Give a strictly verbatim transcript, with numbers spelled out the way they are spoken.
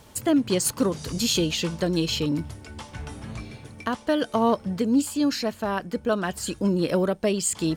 W wstępie skrót dzisiejszych doniesień. Apel o dymisję szefa dyplomacji Unii Europejskiej.